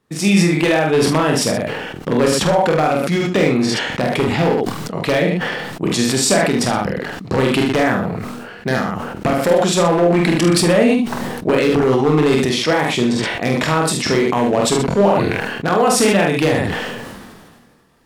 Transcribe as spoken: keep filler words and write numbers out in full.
It's easy to get out of this mindset. But let's talk about a few things that can help, okay? Which is the second topic. Break it down. Now, by focusing on what we can do today, we're able to eliminate distractions and concentrate on what's important. Now, I want to say that again.